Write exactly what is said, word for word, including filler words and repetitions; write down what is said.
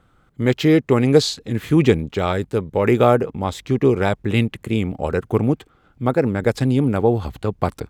مےٚ چھ Twinings infusion چاے تہٕ body guard mosquito repellent cream order کوٚرمُت مگر مےٚ گژھَن یِم نَوَو ہفتو پتہٕ۔